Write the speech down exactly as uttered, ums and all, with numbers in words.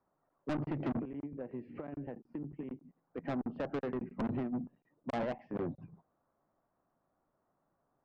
wanted to believe that his friend had simply become separated from him by accident.